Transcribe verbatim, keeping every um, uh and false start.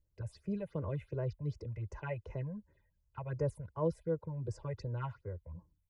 das viele von euch vielleicht nicht im Detail kennen, aber dessen Auswirkungen bis heute nachwirken.